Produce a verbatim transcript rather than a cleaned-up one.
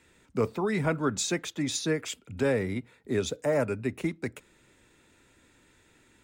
The three hundred sixty-sixth day is added to keep the